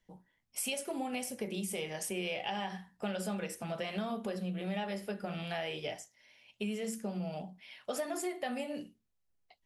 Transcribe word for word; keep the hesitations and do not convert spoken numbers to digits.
Sí es común eso que dices, así de, ah, con los hombres, como de, no, pues mi primera vez fue con una de ellas. Y dices como, o sea, no sé, también.